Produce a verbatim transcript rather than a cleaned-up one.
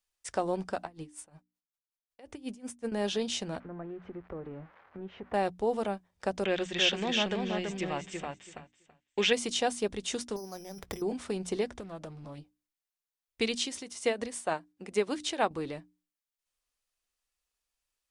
колонка Алиса. Это единственная женщина на моей территории, не считая повара, которой разрешено, разрешено надо мной издеваться. издеваться. Уже сейчас я предчувствовал момент триумфа интеллекта надо мной. Перечислить все адреса, где вы вчера были.